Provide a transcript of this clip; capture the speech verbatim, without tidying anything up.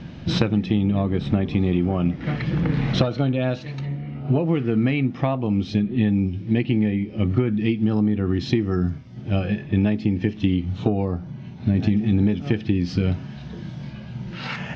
seventeenth of August nineteen eighty-one. So I was going to ask, what were the main problems in, in making a, a good eight millimeter receiver uh, in nineteen fifty-four, nineteen, in the mid fifties? Uh,